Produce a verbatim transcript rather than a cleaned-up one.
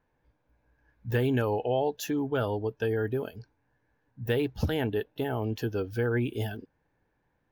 They know all too well what they are doing. They planned it down to the very end.